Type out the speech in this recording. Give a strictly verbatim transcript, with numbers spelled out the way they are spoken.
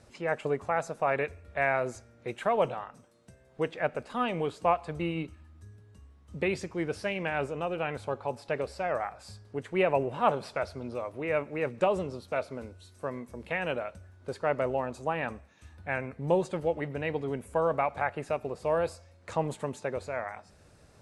He actually classified it as a troodon, which at the time was thought to be basically the same as another dinosaur called Stegoceras, which we have a lot of specimens of. We have, we have dozens of specimens from, from Canada, described by Lawrence Lamb, and most of what we've been able to infer about Pachycephalosaurus comes from Stegoceras.